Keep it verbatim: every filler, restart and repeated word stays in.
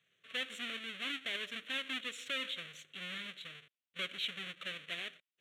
That's nearly one thousand five hundred soldiers in Niger. But you shouldn't recall that.